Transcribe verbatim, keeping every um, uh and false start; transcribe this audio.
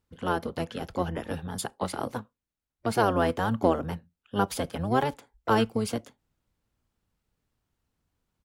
laatutekijät kohderyhmänsä osalta. Osa-alueita on kolme. Lapset ja nuoret, aikuiset